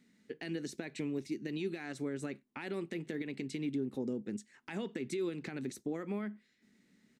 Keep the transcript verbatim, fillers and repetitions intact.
end of the spectrum with you, than you guys, whereas like I don't think they're going to continue doing cold opens. I hope they do and kind of explore it more.